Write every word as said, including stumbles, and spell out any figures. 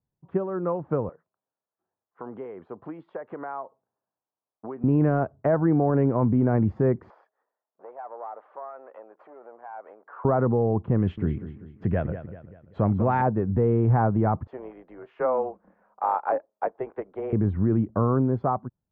killer, no filler from Gabe. So please check him out with Nina every morning on B ninety-six. They have a lot of fun, and the two of them have incredible chemistry together. So I'm glad that they have the opportunity to do a show. Uh, I, I think that Gabe has really earned this opportunity.